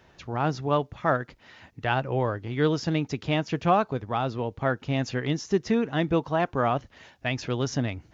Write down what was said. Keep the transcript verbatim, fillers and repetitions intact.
It's roswell park dot org. You're listening to Cancer Talk with Roswell Park Cancer Institute. I'm Bill Klaproth. Thanks for listening.